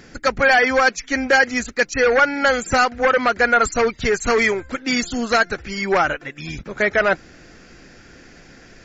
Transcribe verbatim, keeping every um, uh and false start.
suka fi rayuwa cikin daji suka ce wannan sabuwar maganar sauke sauyin kuɗi su za ta fi yi wa raɗaɗi. To kai kana